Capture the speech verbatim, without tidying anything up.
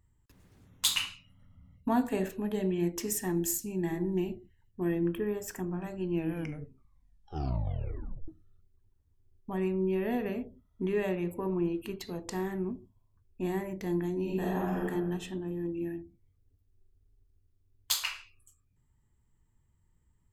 Mwaka elfu moja mia tisa hamsini na nne, Mwalimu Julius Kambarage Nyerere. Mwalimu Nyerere ndiye aliyekuwa mwenyekiti wa tano, yaani Tanganyika African National Union.